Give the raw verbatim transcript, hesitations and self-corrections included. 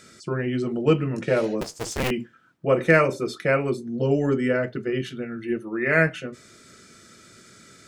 So we're going to use a molybdenum catalyst to see what a catalyst does. Catalysts lower the activation energy of a reaction.